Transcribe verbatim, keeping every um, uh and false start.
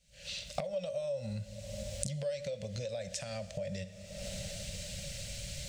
I want to, um, you break up a good, like, time point that